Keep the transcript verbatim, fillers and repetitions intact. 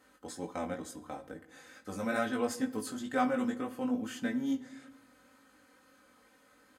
posloucháme do sluchátek. To znamená, že vlastně to, co říkáme do mikrofonu, už není